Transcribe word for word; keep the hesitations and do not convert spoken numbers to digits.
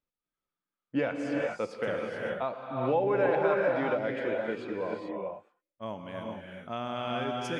Yes, yes, that's fair. That's fair. Uh, what would I have to do to actually piss you off? Oh man, oh, man. Uh, it's